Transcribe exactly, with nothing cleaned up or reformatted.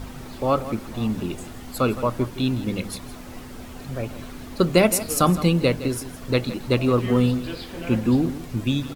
for fifteen days, sorry, for fifteen minutes, right? So that's something that is that that you are going to do week